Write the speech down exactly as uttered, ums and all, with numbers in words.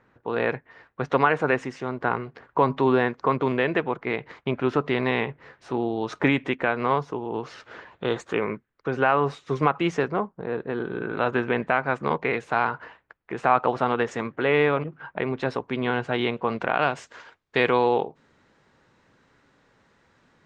poder pues tomar esa decisión tan contuden- contundente, porque incluso tiene sus críticas, ¿no? Sus este pues lados, sus matices, ¿no? El- el- las desventajas, ¿no? Que está que estaba causando desempleo, ¿no? Hay muchas opiniones ahí encontradas, pero